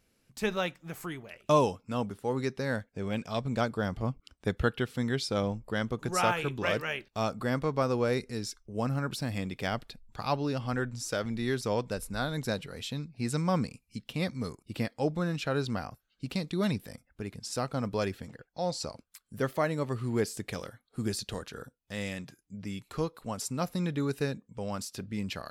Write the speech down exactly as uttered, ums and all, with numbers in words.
to like the freeway. Oh, no, before we get there, they went up and got Grandpa. They pricked her finger so Grandpa could right, suck her blood. Right, right. Uh, Grandpa, by the way, is one hundred percent handicapped, probably one hundred seventy years old. That's not an exaggeration. He's a mummy. He can't move. He can't open and shut his mouth. He can't do anything, but he can suck on a bloody finger. Also, they're fighting over who gets to kill her, who gets to torture her. And the cook wants nothing to do with it, but wants to be in charge.